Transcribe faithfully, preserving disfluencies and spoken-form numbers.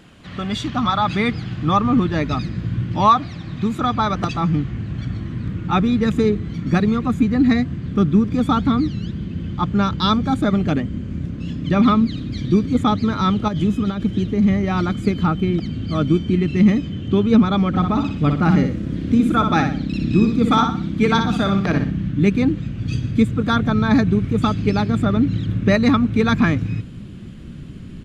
तो निश्चित हमारा वेट नॉर्मल हो जाएगा। और दूसरा उपाय बताता हूँ, अभी जैसे गर्मियों का सीज़न है तो दूध के साथ हम अपना आम का सेवन करें। जब हम दूध के साथ में आम का जूस बना के पीते हैं या अलग से खा के दूध पी लेते हैं तो भी हमारा मोटापा बढ़ता है। तीसरा उपाय, दूध के साथ केला का सेवन करें। लेकिन किस प्रकार करना है दूध के साथ केला का सेवन? पहले हम केला खाएं,